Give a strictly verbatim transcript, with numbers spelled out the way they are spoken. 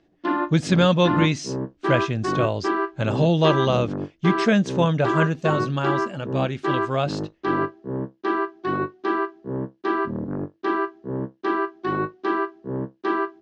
With some elbow grease, fresh installs, and a whole lot of love, you transformed one hundred thousand miles and a body full of rust